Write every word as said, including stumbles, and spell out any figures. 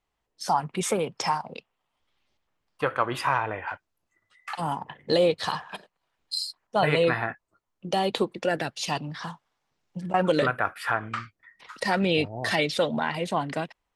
สอนพิเศษใช่เกี่ยวกับวิชาอะไรครับอ่าเลขค่ะสอนเลขเลขนะฮะได้ทุกระดับชั้นค่ะได้หมดเลยระดับชั้นถ้ามีใครส่งมาให้สอนก็